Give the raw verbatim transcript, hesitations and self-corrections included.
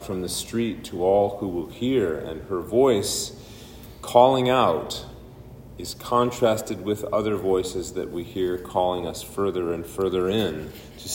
from the street to all who will hear, and her voice calling out is contrasted with other voices that we hear calling us further and further in to